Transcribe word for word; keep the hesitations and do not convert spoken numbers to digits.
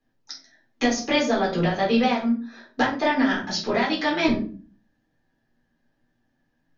Després de l'aturada d'hivern, va entrenar esporàdicament.